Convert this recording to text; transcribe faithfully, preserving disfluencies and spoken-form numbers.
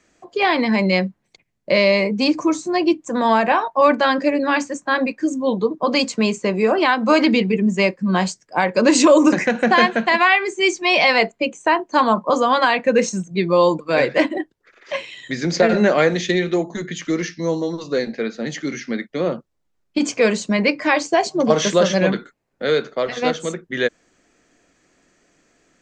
Yok yani hani e, dil kursuna gittim o ara. Orada Ankara Üniversitesi'nden bir kız buldum. O da içmeyi seviyor. Yani böyle birbirimize yakınlaştık, arkadaş olduk. Sen sever misin içmeyi? Evet. Peki sen? Tamam. O zaman arkadaşız gibi oldu böyle. Bizim Evet. seninle aynı şehirde okuyup hiç görüşmüyor olmamız da enteresan. Hiç görüşmedik değil mi? Hiç görüşmedik. Karşılaşmadık da sanırım. Karşılaşmadık. Evet, Evet. karşılaşmadık bile.